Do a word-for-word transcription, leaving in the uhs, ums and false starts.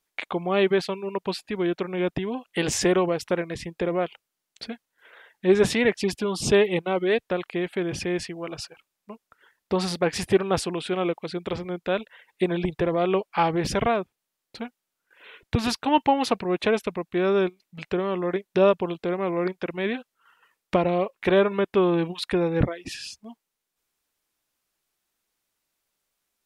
que como A y B son uno positivo y otro negativo, el cero va a estar en ese intervalo, ¿sí? Es decir, existe un C en A B tal que f de C es igual a cero, ¿no? Entonces va a existir una solución a la ecuación trascendental en el intervalo A B cerrado, ¿sí? Entonces, ¿cómo podemos aprovechar esta propiedad del, del teorema de valor, dada por el teorema de valor intermedio para crear un método de búsqueda de raíces, ¿no?